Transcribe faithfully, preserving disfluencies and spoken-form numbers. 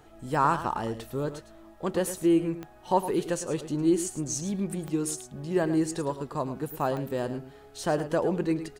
Jahre alt wird. Und deswegen hoffe ich, dass euch die nächsten sieben Videos, die dann nächste Woche kommen, gefallen werden. Schaltet da unbedingt